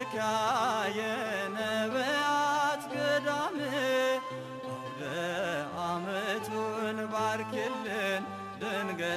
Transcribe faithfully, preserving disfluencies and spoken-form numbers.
የነቢያት ገዳም አውደ ዓመቱን ባርክልን ድንገት